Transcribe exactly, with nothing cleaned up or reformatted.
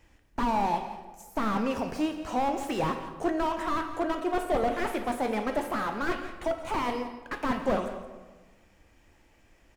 แต่สามีของพี่ท้องเสียคุณน้องคะคุณน้องคิดว่าส่วนลด ห้าสิบเปอร์เซ็นต์ เนี่ยมันจะสามารถทดแทนอาการป่วย